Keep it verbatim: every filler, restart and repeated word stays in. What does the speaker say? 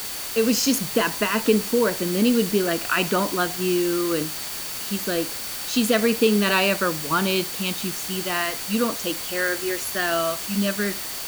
it was just that back and forth. And then he would be like, I don't love you. And he's like, she's everything that I ever wanted. Can't you see that? You don't take care of yourself. You never